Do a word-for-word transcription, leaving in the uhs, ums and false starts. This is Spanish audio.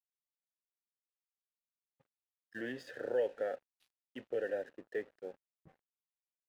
Luis Roca y por el Arq.